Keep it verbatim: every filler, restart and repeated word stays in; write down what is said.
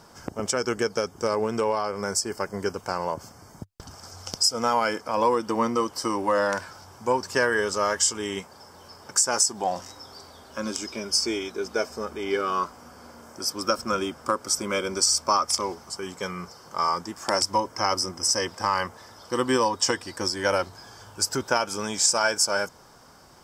I'm going to try to get that uh, window out and then see if I can get the panel off. So now I, I lowered the window to where both carriers are actually accessible, and as you can see, there's definitely uh, this was definitely purposely made in this spot so so you can uh, depress both tabs at the same time. It's gonna be a little tricky because you gotta there's two tabs on each side, so I have